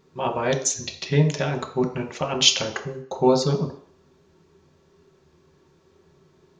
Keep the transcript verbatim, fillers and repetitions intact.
Arbeit sind die Themen der angebotenen Veranstaltungen, Kurse und